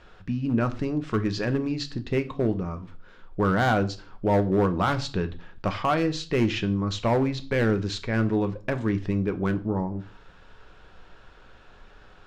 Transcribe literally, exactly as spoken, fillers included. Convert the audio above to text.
be nothing for his enemies to take hold of, whereas, while war lasted, the highest station must always bear the scandal of everything that went wrong.